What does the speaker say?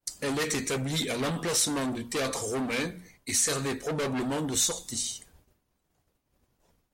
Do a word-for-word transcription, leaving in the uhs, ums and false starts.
Elle est établie à l'emplacement du théâtre romain et servait probablement de sortie.